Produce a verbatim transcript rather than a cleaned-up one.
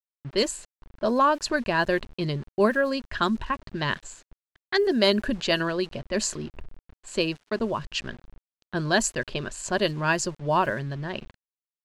This, the logs were gathered in an orderly, compact mass, and the men could generally get their sleep, save for the watchman, unless there came a sudden rise of water in the night.